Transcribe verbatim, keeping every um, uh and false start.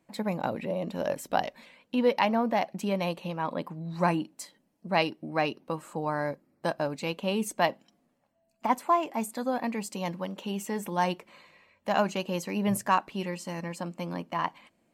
to bring O J into this, but even I know that D N A came out like right, right, right before the O J case, but that's why I still don't understand when cases like the O J case or even Scott Peterson or something like that,